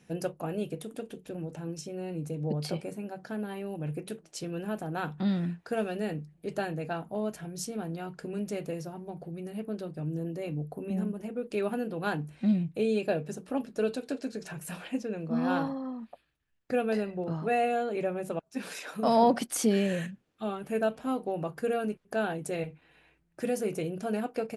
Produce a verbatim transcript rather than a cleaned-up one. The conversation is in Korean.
면접관이 이게 쭉쭉쭉쭉 뭐 당신은 이제 뭐 그치. 어떻게 생각하나요? 막 이렇게 쭉 질문하잖아. 응, 그러면은 일단 내가 어 잠시만요. 그 문제에 대해서 한번 고민을 해본 적이 없는데 뭐 고민 응, 한번 해볼게요 하는 동안 응. 에이아이가 옆에서 프롬프트로 쭉쭉쭉쭉 작성을 해주는 거야. 아, 그러면은 뭐 대박. well 이러면서 막 어, 쭉쭉 그치. 어, 대답하고 막 그러니까 이제 그래서 이제 인턴에 합격했